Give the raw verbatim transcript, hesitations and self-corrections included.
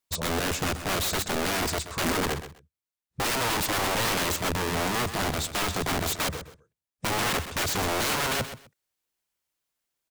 the national forest system lands is polluted. Minerals and waters will be removed and disposed of and discovered. In light of placing